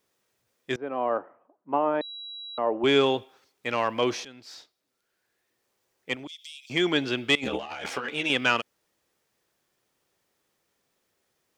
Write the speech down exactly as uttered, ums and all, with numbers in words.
is in our mind, our will, in our emotions. And we being humans and being alive for any amount of